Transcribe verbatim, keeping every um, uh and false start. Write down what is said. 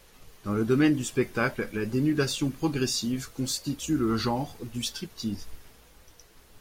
Dans le domaine du spectacle, la dénudation progressive constitue le genre du striptease.